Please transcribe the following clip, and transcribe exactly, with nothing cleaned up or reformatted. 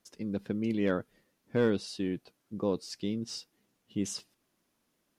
In the familiar hirsute goatskins, his